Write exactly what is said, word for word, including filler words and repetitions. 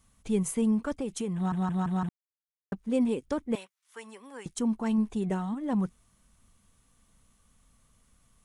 thiền sinh có thể chuyển hòa hòa hòa hòa liên hệ tốt đẹp với những người chung quanh thì đó là một